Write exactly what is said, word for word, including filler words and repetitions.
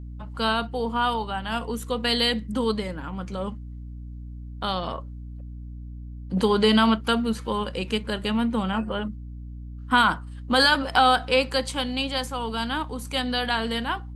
आपका पोहा होगा ना, उसको पहले धो देना, मतलब आ, धो देना मतलब उसको एक एक करके मत धोना पर। हाँ, मतलब अ, एक छन्नी जैसा होगा ना, उसके अंदर डाल देना।